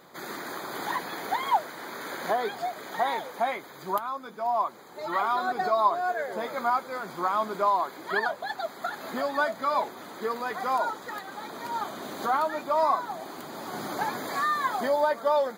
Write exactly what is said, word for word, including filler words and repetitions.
Hey, hey, hey, drown the dog. Drown the dog. Take him out there and drown the dog. He'll let, he'll let go. He'll let go. Drown the dog. He'll let go.